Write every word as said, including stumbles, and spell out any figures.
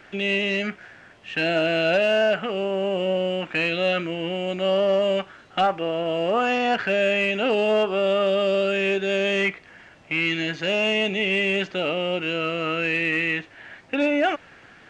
nim shehu kelemuno haboicheinu boidek in senis toriois.